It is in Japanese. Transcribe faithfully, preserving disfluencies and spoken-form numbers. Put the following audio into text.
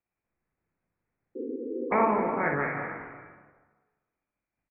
ああ、はいはいはい。